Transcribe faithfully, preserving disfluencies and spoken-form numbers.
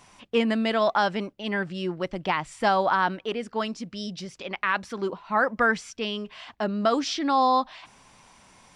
in the middle of an interview with a guest. So um, it is going to be just an absolute heartbursting, emotional